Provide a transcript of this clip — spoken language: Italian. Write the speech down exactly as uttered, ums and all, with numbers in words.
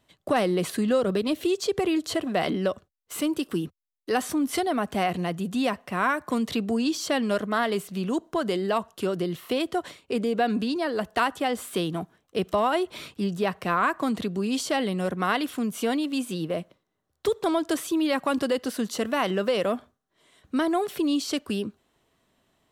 quelle sui loro benefici per il cervello. Senti qui. L'assunzione materna di D H A contribuisce al normale sviluppo dell'occhio del feto e dei bambini allattati al seno e poi il D H A contribuisce alle normali funzioni visive. Tutto molto simile a quanto detto sul cervello, vero? Ma non finisce qui.